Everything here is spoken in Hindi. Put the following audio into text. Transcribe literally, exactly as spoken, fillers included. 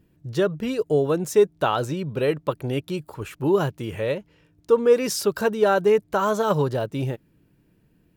जब भी ओवन से ताज़ी ब्रेड पकने की खुशबू आती है तो मेरी सुखद यादें ताज़ा हो जाती हैं।